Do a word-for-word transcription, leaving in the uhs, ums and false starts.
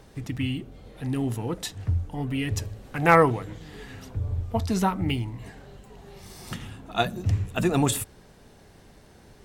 to be a no vote, albeit a narrow one. What does that mean? I, I think the most